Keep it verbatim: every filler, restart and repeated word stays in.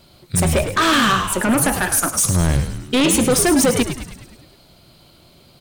Ça fait « Ah! » Ça commence à faire sens. Ouais. Et c'est pour ça que vous êtes